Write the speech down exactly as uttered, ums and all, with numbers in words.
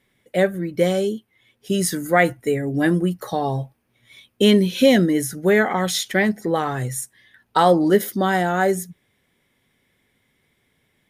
every day. He's right there when we call. In him is where our strength lies. I'll lift my eyes